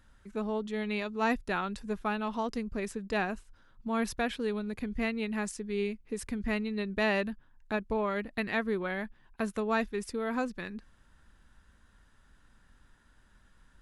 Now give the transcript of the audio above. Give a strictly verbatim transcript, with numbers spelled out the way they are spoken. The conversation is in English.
the whole journey of life down to the final halting place of death, more especially when the companion has to be his companion in bed, at board, and everywhere, as the wife is to her husband.